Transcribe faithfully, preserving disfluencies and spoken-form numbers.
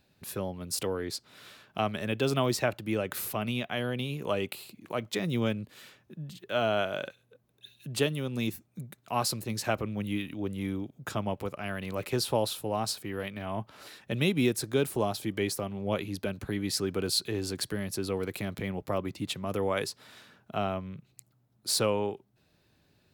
film and stories. Um, and it doesn't always have to be like funny irony, like like genuine, uh, genuinely awesome things happen when you when you come up with irony, like his false philosophy right now. And maybe it's a good philosophy based on what he's been previously, but his his experiences over the campaign will probably teach him otherwise. Um, so